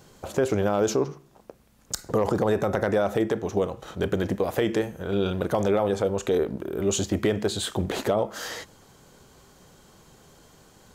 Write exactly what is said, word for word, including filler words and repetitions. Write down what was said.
acceso ni nada de esos, pero lógicamente tanta cantidad de aceite, pues bueno, depende del tipo de aceite. En el mercado underground ya sabemos que los excipientes es complicado.